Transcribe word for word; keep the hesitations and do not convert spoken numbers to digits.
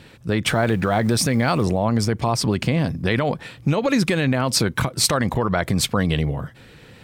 they try to drag this thing out as long as they possibly can. They don't. Nobody's going to announce a starting quarterback in spring anymore.